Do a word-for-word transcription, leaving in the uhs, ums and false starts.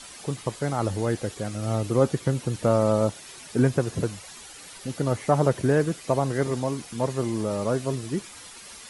كنت حرفيا على هوايتك. يعني انا دلوقتي فهمت انت اللي انت بتحبه. ممكن اشرح لك لعبة طبعا غير مال- مارفل رايفلز دي.